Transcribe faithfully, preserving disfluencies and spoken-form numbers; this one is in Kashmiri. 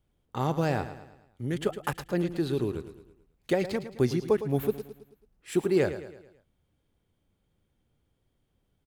آ بایا، مےٚ چھ اتھٕ پنج تہ ضرورت۔ کیا یہ چھا پٔزی پٲٹھۍ مفت؟ شکریہ!